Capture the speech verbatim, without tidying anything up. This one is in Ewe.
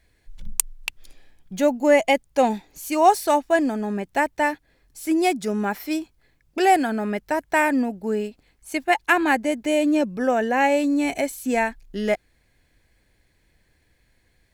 Dzogoe etɔ̃ siwo sɔ ƒe nɔnɔmetata si nye dzomafi kple nɔnɔmetata nogoe si ƒe amadede nye blɔ lae nye esia le